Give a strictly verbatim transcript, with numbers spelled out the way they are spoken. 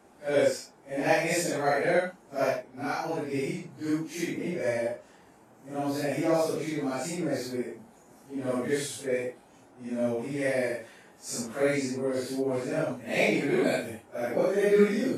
Because in that instant right there, like, not only did he do treat me bad, you know what I'm saying, he also treated my teammates with, you know, disrespect. You know, he had some crazy words towards them. And they ain't even do nothing. Like, what did they do to you?